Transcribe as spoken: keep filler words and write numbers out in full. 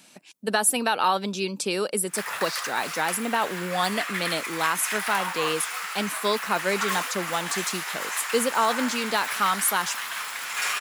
The best thing about Olive and June too is it's a quick dry. Dries in about one minute, lasts for five days, and full coverage in up to one to two coats. Visit olive and june dot com slash